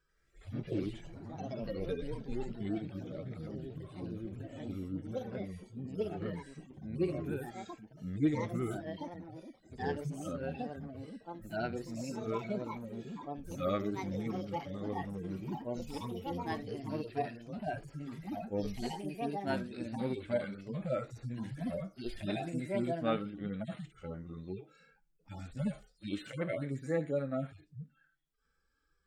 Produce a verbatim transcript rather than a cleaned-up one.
Ich schreibe eigentlich sehr gerne Nachrichten.